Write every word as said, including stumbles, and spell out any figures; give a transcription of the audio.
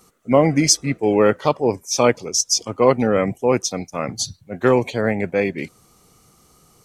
Among these people were a couple of cyclists, a gardener employed sometimes, and a girl carrying a baby.